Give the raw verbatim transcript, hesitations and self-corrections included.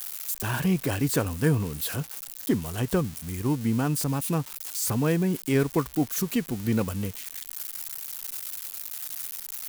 साह्रै गाडी चलाउँदै हुनुहुन्छ कि मलाई त मेरो विमान समात्न समयमै एयरपोर्ट पुग्छु कि पुग्दिनँ भन्ने